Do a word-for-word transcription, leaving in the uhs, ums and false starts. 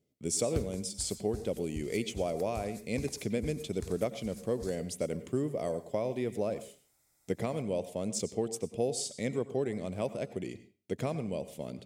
The Sutherlands support W H Y Y and its commitment to the production of programs that improve our quality of life. The Commonwealth Fund supports the Pulse and reporting on health equity. The Commonwealth Fund,